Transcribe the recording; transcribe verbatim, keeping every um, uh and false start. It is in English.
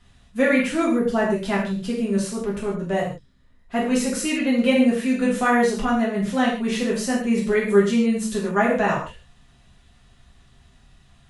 "Very true," replied the captain, kicking the slipper toward the bed. "Had we succeeded in getting a few good fires upon them in flank, we should have sent these brave Virginians to the right about."